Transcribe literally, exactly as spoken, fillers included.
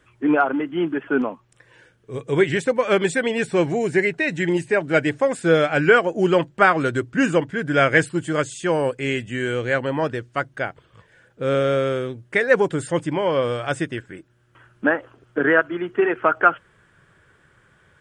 une armée digne de ce nom. Oui, justement, euh, Monsieur le ministre, vous héritez du ministère de la Défense euh, à l'heure où l'on parle de plus en plus de la restructuration et du réarmement des FACA. Euh, quel est votre sentiment euh, à cet effet? Mais réhabiliter les FACA